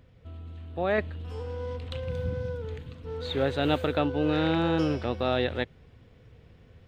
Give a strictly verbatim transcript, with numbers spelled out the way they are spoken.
Poek. Suasana perkampungan kau kayak rek